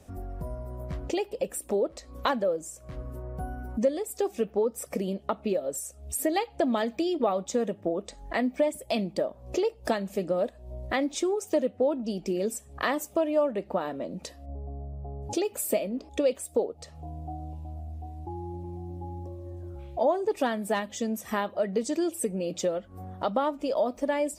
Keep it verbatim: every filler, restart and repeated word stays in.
Click Export Others. The list of reports screen appears. Select the multi-voucher report and press Enter. Click Configure and choose the report details as per your requirement. Click Send to export. All the transactions have a digital signature above the authorized